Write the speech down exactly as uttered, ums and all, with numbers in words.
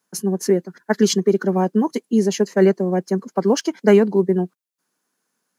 цвета. Отлично перекрывает ногти и за счет фиолетового оттенка в подложке дает глубину.